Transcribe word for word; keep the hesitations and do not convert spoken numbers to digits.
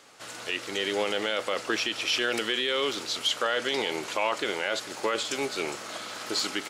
eighteen eighty-one M F, I appreciate you sharing the videos and subscribing and talking and asking questions, and this has become